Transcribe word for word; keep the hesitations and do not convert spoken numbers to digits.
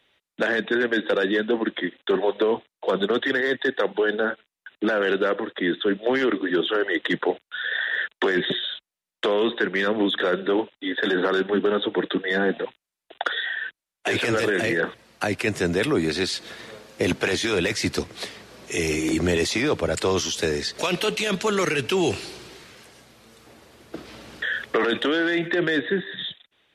la gente se me estará yendo porque todo el mundo, cuando uno tiene gente tan buena, la verdad, porque estoy muy orgulloso de mi equipo, pues todos terminan buscando y se les salen muy buenas oportunidades, ¿no? Hay que, ent- hay, hay que entenderlo y ese es el precio del éxito eh, y merecido para todos ustedes. ¿Cuánto tiempo lo retuvo? Lo retuve veinte meses